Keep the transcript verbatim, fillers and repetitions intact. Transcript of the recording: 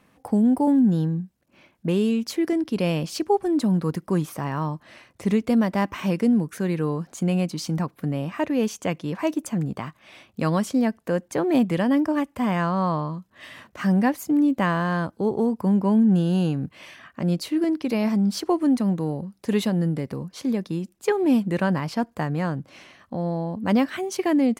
공공님, 매일 출근길에 십오 분 정도 듣고 있어요. 들을 때마다 밝은 목소리로 진행해 주신 덕분에 하루의 시작이 활기찹니다. 영어 실력도 좀에 늘어난 것 같아요. 반갑습니다. 오오공공님. 아니, 출근길에 한 십오 분 정도 들으셨는데도 실력이 좀에 늘어나셨다면 어, 만약 한 시간을